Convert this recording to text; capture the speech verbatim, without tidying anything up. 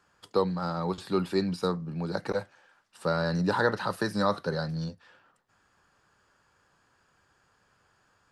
هم وصلوا لفين بسبب المذاكرة. فيعني دي حاجة بتحفزني أكتر يعني.